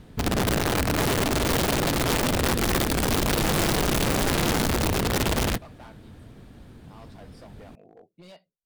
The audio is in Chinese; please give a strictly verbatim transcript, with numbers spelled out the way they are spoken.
放大镜，然后传送任务。因为